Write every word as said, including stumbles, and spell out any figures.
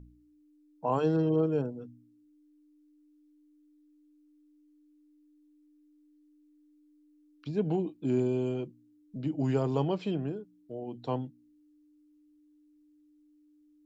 Aynen öyle yani. Bir de bu e, bir uyarlama filmi. O tam